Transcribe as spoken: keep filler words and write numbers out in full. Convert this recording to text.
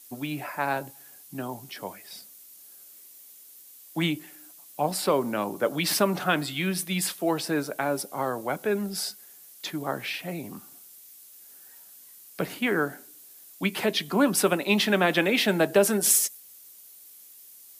We had no choice. We also know that we sometimes use these forces as our weapons to our shame. But here, we catch a glimpse of an ancient imagination that doesn't see